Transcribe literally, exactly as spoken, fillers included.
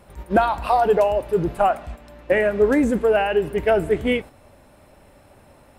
not hot at all to the touch. And the reason for that is because the heat